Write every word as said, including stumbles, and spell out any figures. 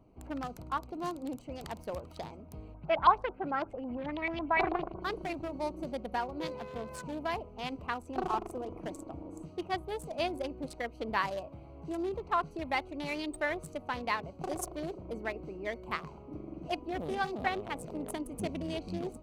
promotes optimal nutrient absorption. It also promotes a urinary environment unfavorable to the development of both struvite and calcium oxalate crystals. Because this is a prescription diet, you'll need to talk to your veterinarian first to find out if this food is right for your cat. If your feline friend has food sensitivity issues,